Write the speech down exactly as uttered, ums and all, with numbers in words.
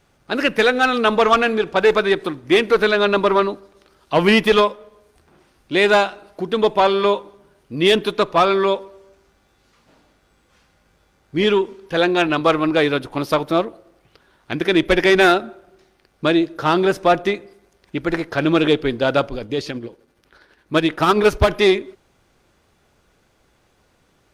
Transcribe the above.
అందుకే తెలంగాణలో number one అని మీరు పదే పదే చెప్తున్నారు. దేంట్లో తెలంగాణ నంబర్ వన్? అవినీతిలో లేదా కుటుంబ పాలనలో, నియంత్రిత పాలనలో మీరు తెలంగాణ నంబర్ వన్గా ఈరోజు కొనసాగుతున్నారు. అందుకని ఇప్పటికైనా మరి కాంగ్రెస్ పార్టీ ఇప్పటికీ కనుమరుగైపోయింది దాదాపుగా దేశంలో. మరి కాంగ్రెస్ పార్టీ